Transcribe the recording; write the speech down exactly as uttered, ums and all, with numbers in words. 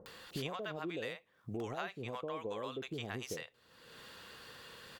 সিহঁতে ভাবিলে বুঢ়াই সিহঁতৰ গৰল দেখি হাঁহিছে।